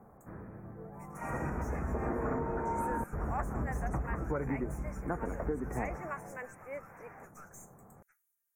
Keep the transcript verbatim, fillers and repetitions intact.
Dieses Offene, dass man eigentlich das Gleiche macht, man spielt die